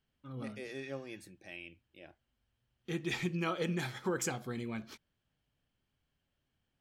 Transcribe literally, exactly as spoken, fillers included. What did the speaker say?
Oh, Ilian's in pain. Yeah. It, it no, it never works out for anyone.